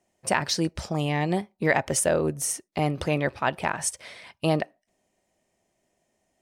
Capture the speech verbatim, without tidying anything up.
to actually plan your episodes and plan your podcast. And